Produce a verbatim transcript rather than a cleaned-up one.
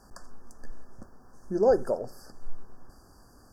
You like golf?